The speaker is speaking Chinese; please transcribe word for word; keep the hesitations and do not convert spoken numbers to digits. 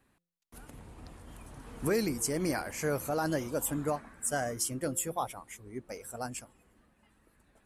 威里杰米尔是荷兰的一个村庄，在行政区划上属于北荷兰省。